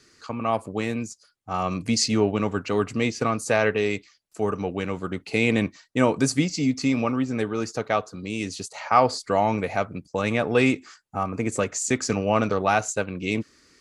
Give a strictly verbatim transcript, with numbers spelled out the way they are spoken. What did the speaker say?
coming off wins. Um, V C U a win over George Mason on Saturday, Fordham a win over Duquesne. And, you know, this V C U team, one reason they really stuck out to me is just how strong they have been playing at late. Um, I think it's like six and one in their last seven games.